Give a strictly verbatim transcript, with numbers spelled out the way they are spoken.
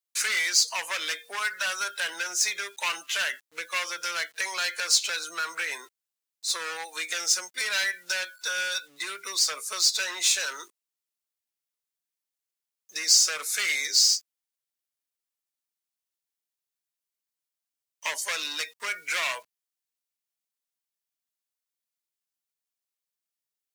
phase of a liquid has a tendency to contract because it is acting like a stretch membrane. So we can simply write that uh, due to surface tension, the surface of a liquid drop